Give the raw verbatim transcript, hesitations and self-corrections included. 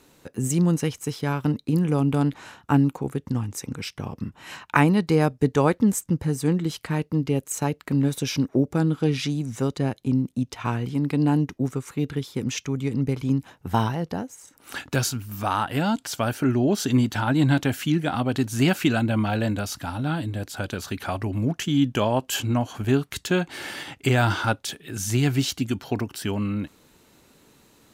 siebenundsechzig Jahren in London an Covid neunzehn gestorben. Eine der bedeutendsten Persönlichkeiten der zeitgenössischen Opernregie wird er in Italien genannt. Uwe Friedrich hier im Studio in Berlin. War er das? Das war er, zweifellos. In Italien hat er viel gearbeitet, sehr viel an der Mailänder Scala, in der Zeit, als Riccardo Muti dort noch wirkte. Er hat sehr wichtige Produktionen